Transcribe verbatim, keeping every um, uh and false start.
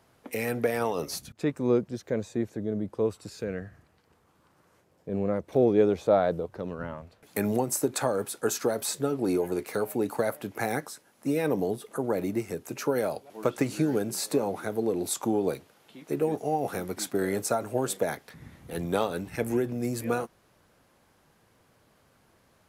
and balanced. Take a look, just kind of see if they're going to be close to center. And when I pull the other side, they'll come around. And once the tarps are strapped snugly over the carefully crafted packs, the animals are ready to hit the trail. But the humans still have a little schooling. They don't all have experience on horseback, and none have ridden these mountains.